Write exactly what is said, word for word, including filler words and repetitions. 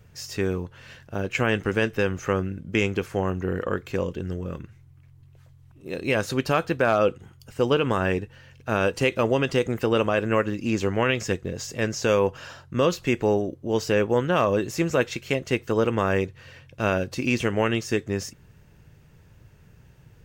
to uh, try and prevent them from being deformed or, or killed in the womb. Yeah, so we talked about thalidomide, uh, take a woman taking thalidomide in order to ease her morning sickness. And so most people will say, well, no, it seems like she can't take thalidomide uh, to ease her morning sickness